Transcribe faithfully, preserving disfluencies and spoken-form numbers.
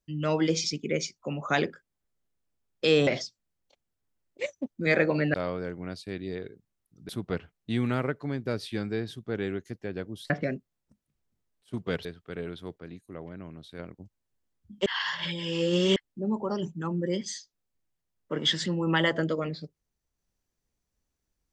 noble, si se quiere decir, como Hulk. Eh, es mi recomendación. De alguna serie de super. Y una recomendación de superhéroe que te haya gustado. Super, de superhéroes o película, bueno, no sé, algo. Eh, no me acuerdo los nombres, porque yo soy muy mala tanto con eso.